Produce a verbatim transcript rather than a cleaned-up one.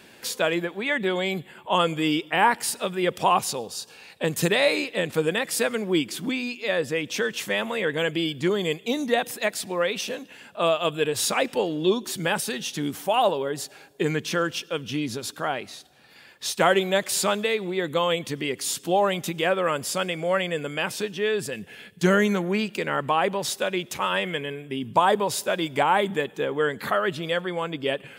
Study that we are doing on the Acts of the Apostles. And today and for the next seven weeks, we as a church family are going to be doing an in-depth exploration uh, of the disciple Luke's message to followers in the Church of Jesus Christ. Starting next Sunday, we are going to be exploring together on Sunday morning in the messages and during the week in our Bible study time and in the Bible study guide that uh, we're encouraging everyone to get.